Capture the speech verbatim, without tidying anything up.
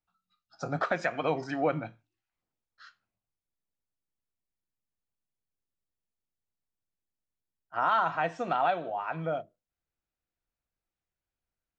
真的快想不到东西问了。啊，还是拿来玩的。